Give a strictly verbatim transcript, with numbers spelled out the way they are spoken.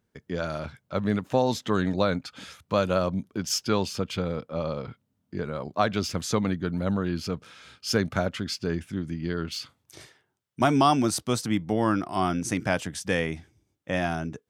Yeah, I mean, it falls during Lent, but, um, it's still such a, uh, you know I just have so many good memories of Saint Patrick's Day through the years. My mom was supposed to be born on Saint Patrick's Day, and